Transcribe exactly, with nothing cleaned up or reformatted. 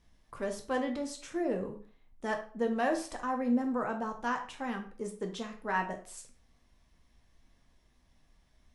Chris, but it is true that the most I remember about that tramp is the jackrabbits.